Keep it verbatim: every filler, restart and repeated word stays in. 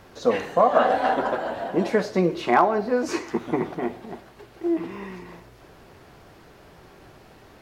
so far. Interesting challenges.